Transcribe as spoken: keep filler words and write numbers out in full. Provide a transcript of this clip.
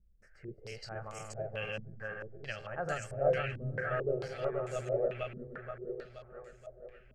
to take time off, the, the, you know, as I'm